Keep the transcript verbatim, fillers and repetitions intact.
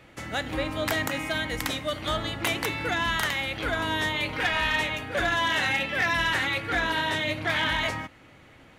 Unfaithful and dishonest, he will only make you cry, cry, cry, cry, cry, cry, cry.